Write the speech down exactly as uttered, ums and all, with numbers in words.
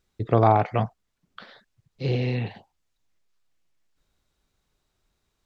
di provarlo. E